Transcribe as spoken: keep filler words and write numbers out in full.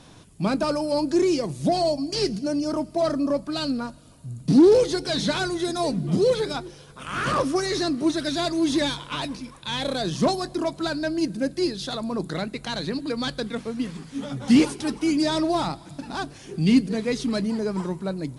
Mandalo Hongria, voamidina ny aéroport ny roplanina, bozaka zany ozy ianao, bozaka, avo rezany bozaka zany ozy ara zao aty roplanina midina ty, sala manao grand écart zay monko le matany rehefa midina, difitra ty ny ano hoa, nidina kay sy maninaka amin'ny roplanina